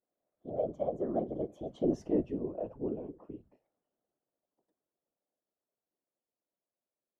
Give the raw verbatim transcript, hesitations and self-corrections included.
He maintains a regular teaching schedule at Willow Creek.